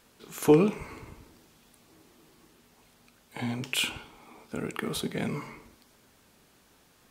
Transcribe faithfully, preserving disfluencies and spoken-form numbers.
full, and there it goes again.